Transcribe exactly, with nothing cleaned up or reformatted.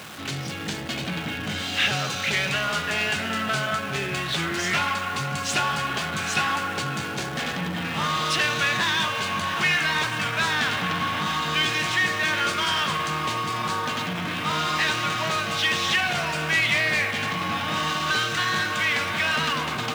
How can I end my misery? Stop, stop, stop. Tell me how will I survive through the trip that I'm on? After what you showed me, yeah, my mind feels gone.